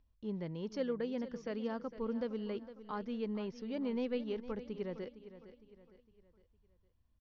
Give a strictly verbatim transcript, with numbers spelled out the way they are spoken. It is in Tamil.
இந்த நீச்சலுடை எனக்கு சரியாக பொருந்தவில்லை. அது என்னை சுய நினைவை ஏற்படுத்துகிறது.